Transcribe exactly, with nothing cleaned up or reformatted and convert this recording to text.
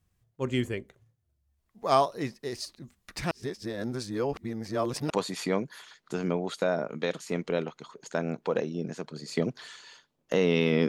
What do you think? Well, it, it's posición, entonces me gusta ver siempre a los que están por ahí en esa posición. Eh,